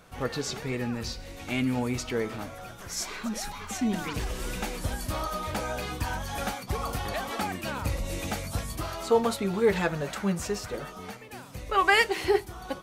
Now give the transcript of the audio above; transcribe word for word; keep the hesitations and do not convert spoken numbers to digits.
participate in this annual Easter egg hunt. Sounds fascinating. So it must be weird having a twin sister. A little bit.